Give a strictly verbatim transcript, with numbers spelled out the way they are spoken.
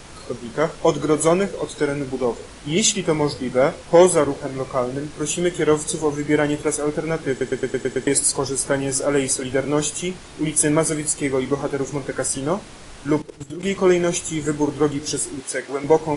chodnikach odgrodzonych od terenu budowy. Jeśli to możliwe, poza ruchem lokalnym prosimy kierowców o wybieranie tras alternatywnych. Jest skorzystanie z Alei Solidarności, ulicy Mazowieckiego i Bohaterów Monte Cassino lub w drugiej kolejności wybór drogi przez ulicę Głęboką